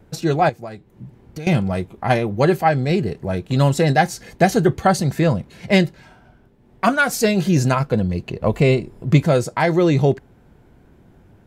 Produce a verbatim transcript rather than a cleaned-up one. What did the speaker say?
of your life. Like, damn, like, I, what if I made it? Like, you know what I'm saying? That's, that's a depressing feeling. And I'm not saying he's not going to make it, okay? Because I really hope